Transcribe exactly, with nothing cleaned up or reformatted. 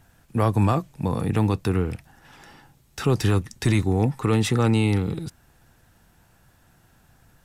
락 음악 뭐 이런 것들을 틀어드리고 그런 시간이